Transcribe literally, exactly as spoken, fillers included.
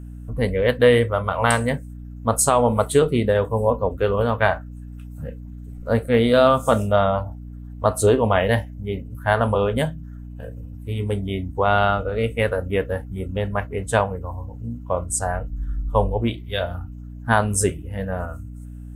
thẻ nhớ ét đê và mạng LAN nhé. Mặt sau và mặt trước thì đều không có cổng kết nối nào cả. Đây, cái uh, phần uh, mặt dưới của máy này nhìn khá là mới nhé. Khi mình nhìn qua cái khe tản nhiệt này, nhìn bên mạch bên trong thì nó cũng còn sáng, không có bị uh, han rỉ hay là